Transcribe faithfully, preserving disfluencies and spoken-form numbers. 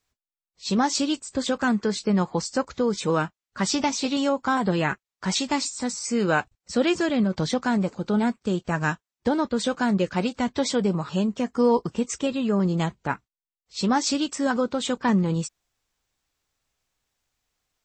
志摩市立図書館としての発足当初は、貸出利用カードや貸出冊数はそれぞれの図書館で異なっていたが、どの図書館で借りた図書でも返却を受け付けるようになった。志摩市立和語図書館のに